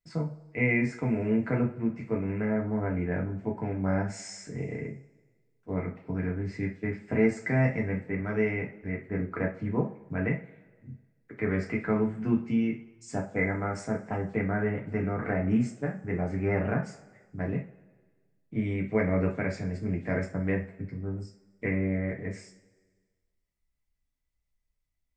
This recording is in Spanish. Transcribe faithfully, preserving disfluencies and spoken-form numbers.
Eso es como un Call of Duty con una modalidad un poco más, eh, por, podría decirte, fresca en el tema de, de, de lo creativo, ¿vale? Que ves que Call of Duty se apega más al, al tema de, de lo realista, de las guerras, ¿vale? Y bueno, de operaciones militares también. Entonces, eh, es